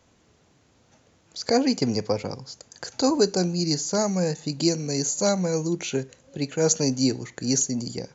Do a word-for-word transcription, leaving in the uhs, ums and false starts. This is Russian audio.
скажите мне пожалуйста кто в этом мире самая офигенная и самая лучшая прекрасная девушка если не я